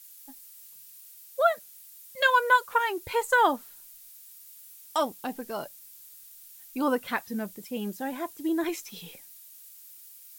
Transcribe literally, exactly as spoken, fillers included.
What? No, I'm not crying. Piss off. Oh, I forgot. You're the captain of the team, so I have to be nice to you.